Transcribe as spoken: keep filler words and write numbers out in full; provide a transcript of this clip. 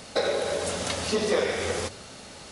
谢谢。